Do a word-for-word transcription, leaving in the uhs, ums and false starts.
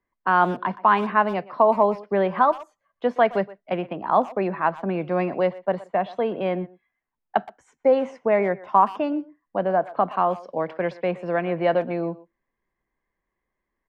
Um, I find having a co-host really helps, just like with anything else where you have somebody you're doing it with, but especially in a space where you're talking, whether that's Clubhouse or Twitter Spaces or any of the other new